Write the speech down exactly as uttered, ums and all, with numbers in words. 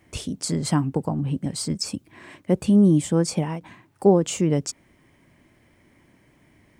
体制上不公平的事情。可听你说起来，过去的